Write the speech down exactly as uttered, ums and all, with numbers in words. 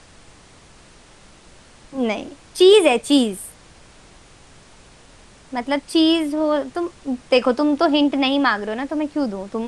नहीं, चीज है चीज। मतलब चीज हो तुम। देखो तुम तो हिंट नहीं मांग रहे हो ना, तो मैं क्यों दूं? तुम